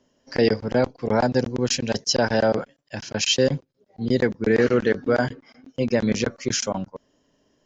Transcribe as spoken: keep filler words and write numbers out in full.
Kayihura ku ruhande rw'ubushinjacyaha yafashe imyiregurire y'uregwa nk'igamije kwishongora.